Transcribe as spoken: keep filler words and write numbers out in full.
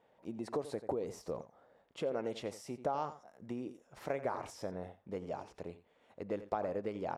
il discorso è questo: c'è una necessità di fregarsene degli altri e del parere degli altri.